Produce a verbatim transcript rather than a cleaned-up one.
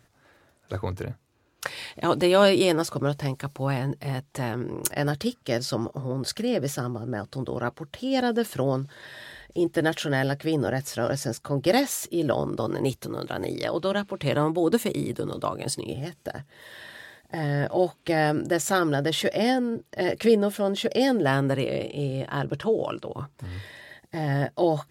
relation till det? Ja, det jag genast kommer att tänka på är en, ett, en artikel som hon skrev i samband med att hon då rapporterade från internationella kvinnorättsrörelsens kongress i London nittonhundranio. Och då rapporterade hon både för Idun och Dagens Nyheter. Eh, och eh, det samlade tjugoett eh, kvinnor från tjugoett länder i, i Albert Hall då. Mm. Eh, och